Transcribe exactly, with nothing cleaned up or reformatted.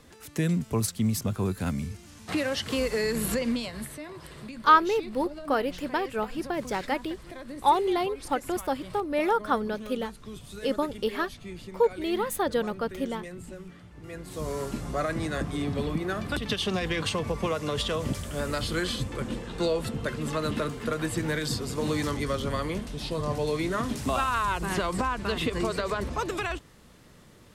w tym polskimi smakołykami. आमे book करिथिबा रहिबा जागाटी online photo सहित mail खाउ नथिला एवं एहा खूब निराशाजनक थिला। Mięso baranina i wołowina. To się cieszy największą popularnością. Nasz ryż, tak, plow, tak zwany tra- tradycyjny ryż z wołowiną i warzywami. Suszona wołowina. Bardzo, bardzo się podoba.